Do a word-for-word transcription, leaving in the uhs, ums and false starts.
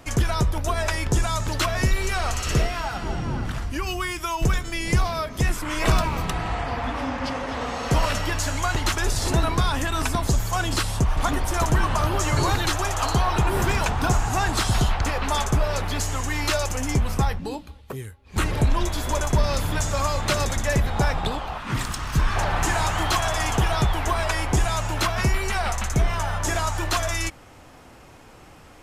Get out the way, get out the way, yeah. Yeah. You either with me or against me, yeah. Go and get your money, bitch. None of my hitters on some funny shit. I can tell real about who you're running with. I'm all in the field, duck punch. Hit my plug just to re-up, and he was like, boop. Here. We knew just what it was. Flipped the whole dub and gave it back, boop. Get out the way, get out the way, get out the way, yeah. Get out the way.